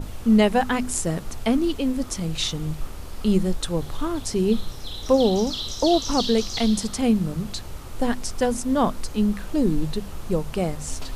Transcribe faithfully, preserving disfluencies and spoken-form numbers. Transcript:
Never accept any invitation, either to a party, ball, or public entertainment that does not include your guest.